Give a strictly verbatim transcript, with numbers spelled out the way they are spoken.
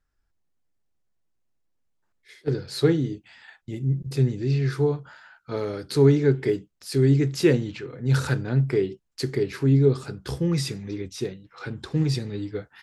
是的，所以你你就你的意思是说，呃，作为一个给作为一个建议者，你很难给就给出一个很通行的一个建议，很通行的一个